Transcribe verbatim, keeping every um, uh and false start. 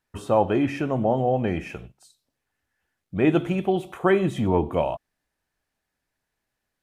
salvation among all nations. May the peoples praise you, O God.